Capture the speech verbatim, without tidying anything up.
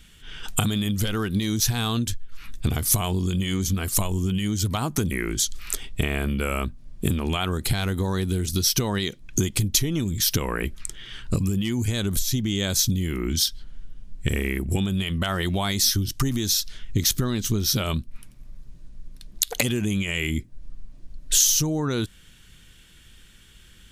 I'm an inveterate news hound, and I follow the news, and I follow the news about the news. And uh, in the latter category, there's the story, the continuing story of the new head of C B S News, a woman named Bari Weiss, whose previous experience was um, editing a sort of